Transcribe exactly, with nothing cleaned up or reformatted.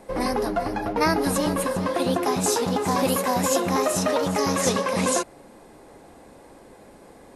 何度も何度も人生を繰り返し繰り返し繰り返し繰り返し繰り返し